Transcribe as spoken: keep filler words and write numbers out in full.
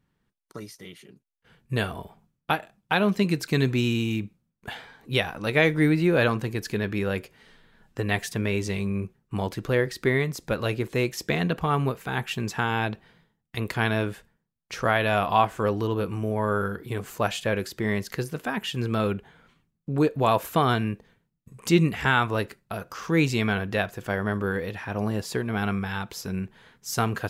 PlayStation. No, I, I don't think it's going to be, yeah, like I agree with you. I don't think it's going to be like the next amazing multiplayer experience, but like if they expand upon what Factions had and kind of try to offer a little bit more, you know, fleshed out experience, because the Factions mode, while fun, didn't have like a crazy amount of depth. If I remember, it had only a certain amount of maps and some